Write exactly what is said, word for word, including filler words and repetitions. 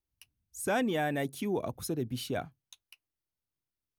Saniya na kiwo a kusa da bishiya.